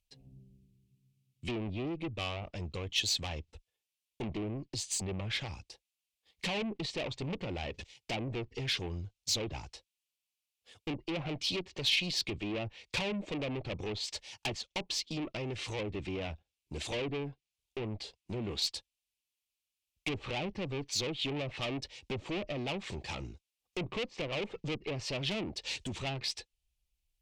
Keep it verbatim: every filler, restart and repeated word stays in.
Wen je gebar ein deutsches Weib, um den ist's nimmer schad. Kaum ist er aus dem Mutterleib, dann wird er schon Soldat. Und er hantiert das Schießgewehr kaum von der Mutterbrust, als ob's ihm eine Freude wär, ne Freude und ne Lust. Gefreiter wird solch junger Fant, bevor er laufen kann. Und kurz darauf wird er Sergeant. Du fragst,